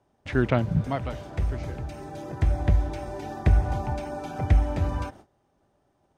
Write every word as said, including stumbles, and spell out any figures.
For your time. My pleasure. Appreciate it.